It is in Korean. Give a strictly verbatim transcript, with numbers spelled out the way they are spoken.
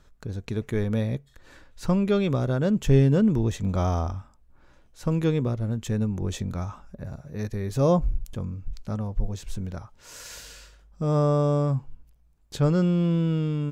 그래서 기독교의 맥, 성경이 말하는 죄는 무엇인가? 성경이 말하는 죄는 무엇인가에 대해서 좀 나눠보고 싶습니다. 어, 저는